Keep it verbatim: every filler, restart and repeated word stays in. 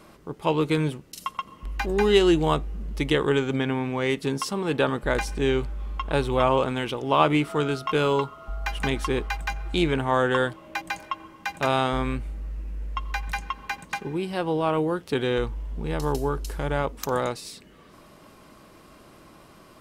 Republicans really want to get rid of the minimum wage, and some of the Democrats do as well, and there's a lobby for this bill, which makes it even harder. Um, so we have a lot of work to do. We have our work cut out for us.